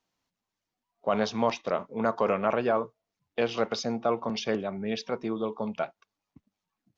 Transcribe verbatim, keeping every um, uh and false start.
Quan es mostra una corona reial, es representa el consell administratiu del comtat.